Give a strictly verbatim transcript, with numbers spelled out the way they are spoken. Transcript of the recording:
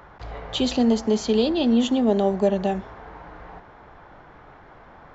численность населения нижнего новгорода